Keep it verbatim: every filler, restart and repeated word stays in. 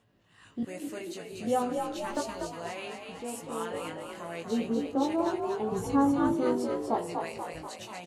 With footage of you sort of chatting away, smiling and encouraging, check out people's pattern as we wait for them to change.